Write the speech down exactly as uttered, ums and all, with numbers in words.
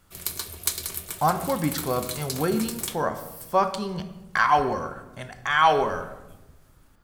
Encore Beach Club and waiting for a fucking hour. An hour.